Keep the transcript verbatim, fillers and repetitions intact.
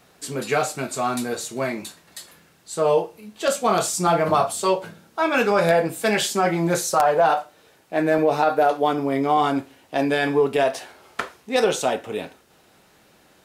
Some adjustments on this wing. So you just want to snug them up. So I'm going to go ahead and finish snugging this side up, and then we'll have that one wing on, and then we'll get the other side put in.